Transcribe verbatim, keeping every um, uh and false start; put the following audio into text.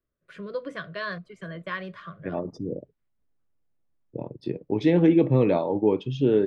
什么都不想干，就想在家里躺着。了解了解。我之前和一个朋友聊过，就是